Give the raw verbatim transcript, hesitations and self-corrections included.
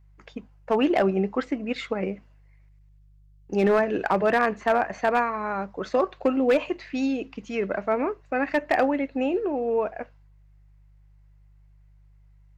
أكيد طويل قوي، يعني كورس كبير شوية. يعني هو عبارة عن سبع سبع كورسات، كل واحد فيه كتير بقى، فاهمة؟ فأنا خدت أول اتنين و